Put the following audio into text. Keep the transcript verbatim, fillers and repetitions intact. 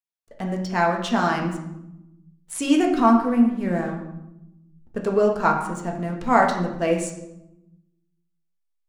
and the tower chimes. See the conquering hero. But the Wilcoxes have no part in the place.